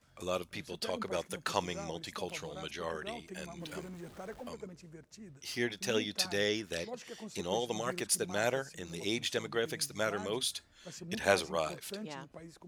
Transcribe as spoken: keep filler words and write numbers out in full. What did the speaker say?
A lot of people Você pega talk um país about the como coming Portugal, eles estão multicultural favoráveis. Portugal majority, tem uma, uma and um, militar é um, completamente invertida. here to tell you Militar, today that lógico que é in all consequência the do vírus markets que that mata matter, acima in de the uma age pessoa demographics that matter milhões, most, vai ser it muito has mais arrived. importante Yeah. num país como